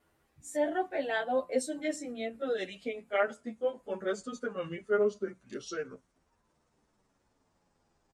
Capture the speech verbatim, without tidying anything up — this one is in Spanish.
Cerro Pelado es un yacimiento de origen kárstico con restos de mamíferos del Plioceno.